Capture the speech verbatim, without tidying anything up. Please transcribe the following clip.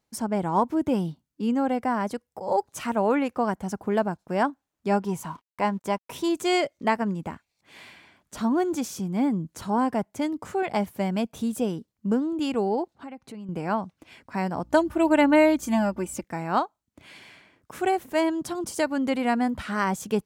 섭의 러브데이. 이 노래가 아주 꼭 잘 어울릴 것 같아서 골라봤고요. 여기서 깜짝 퀴즈 나갑니다. 정은지 씨는 저와 같은 쿨 에프엠의 디제이 뭉디로 활약 중인데요. 과연 어떤 프로그램을 진행하고 있을까요? 쿨 에프엠 청취자분들이라면 다 아시겠지만